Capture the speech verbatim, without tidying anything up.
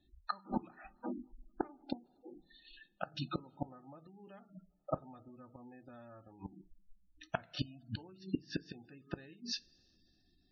Aqui colocou uma armadura. A armadura vai me dar aqui dois e sessenta e três.